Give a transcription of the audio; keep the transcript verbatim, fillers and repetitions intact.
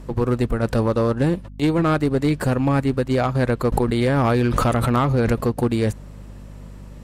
உறுதிப்படுத்துவதோடு ஜீவனாதிபதி கர்மாதிபதியாக இருக்கக்கூடிய ஆயுள் காரகனாக இருக்கக்கூடிய